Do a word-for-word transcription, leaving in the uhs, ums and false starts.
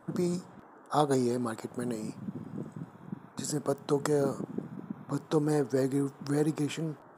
भी आ गई है मार्केट में नई, जिसमें पत्तों के पत्तों में वेरिगेशन